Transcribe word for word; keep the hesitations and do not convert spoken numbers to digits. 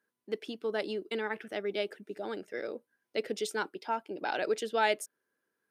the people that you interact with every day could be going through. They could just not be talking about it, which is why it's